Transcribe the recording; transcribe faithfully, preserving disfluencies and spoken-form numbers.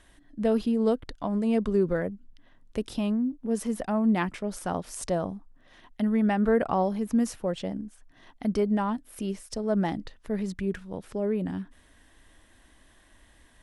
Though he looked only a bluebird, the king was his own natural self still, and remembered all his misfortunes, and did not cease to lament for his beautiful Florina.